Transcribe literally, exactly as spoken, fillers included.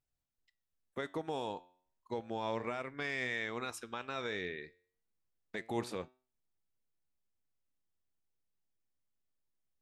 Fue como, como ahorrarme una semana de, de curso.